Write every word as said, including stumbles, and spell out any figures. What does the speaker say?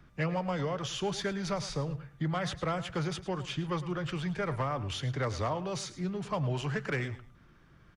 é uma maior socialização e mais práticas esportivas durante os intervalos, entre as aulas e no famoso recreio.